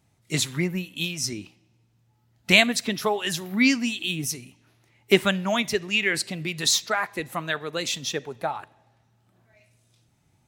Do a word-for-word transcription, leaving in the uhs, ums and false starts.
is really easy. Damage control is really easy if anointed leaders can be distracted from their relationship with God.